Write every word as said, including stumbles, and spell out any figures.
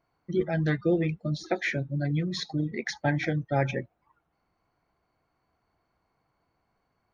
They are currently undergoing construction on a new school expansion project.